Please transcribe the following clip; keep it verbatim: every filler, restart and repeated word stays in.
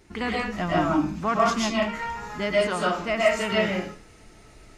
Graditavám, Bočňák, Deco, Testery,